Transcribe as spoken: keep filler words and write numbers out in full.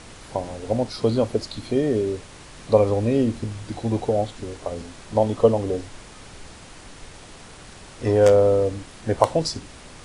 Enfin, vraiment, tu choisis en fait ce qu'il fait et dans la journée, il fait des cours de Coran, si tu veux, par exemple, dans l'école anglaise. Et euh, mais par contre, c'est